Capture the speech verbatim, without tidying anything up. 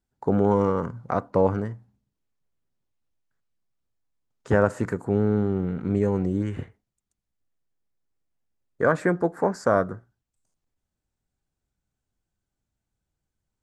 como uma, a Thor, né? Que ela fica com um Mjolnir. Eu achei um pouco forçado.